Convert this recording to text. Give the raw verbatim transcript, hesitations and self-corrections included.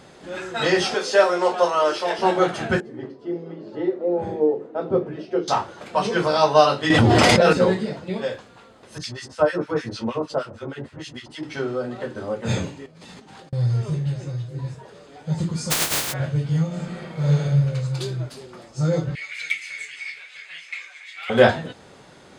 Mais je que c'est une autre chanson un petit peu victimisée ou un peu plus que ça. Parce que vraiment, c'est des styles, ouais, c'est vraiment ça, vraiment plus victime que un quelqu'un. C'est que ça, la région, ça va.